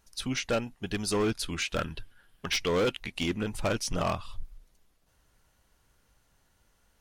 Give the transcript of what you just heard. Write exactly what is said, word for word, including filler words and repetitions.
Ist-Zustand mit dem Soll-Zustand und steuert gegebenenfalls nach.